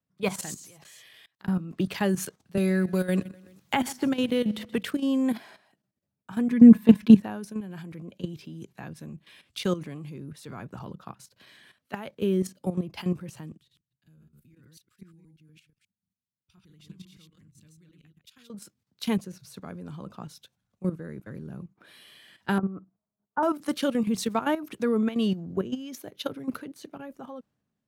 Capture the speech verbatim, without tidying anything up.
Yes. Sense. Yes. Um, because there were an estimated between one hundred fifty thousand and one hundred eighty thousand children who survived the Holocaust. That is only ten percent of Europe's pre-war Jewish population of children. So really, a child's chances of surviving the Holocaust were very, very low. Um, of the children who survived, there were many ways that children could survive the Holocaust.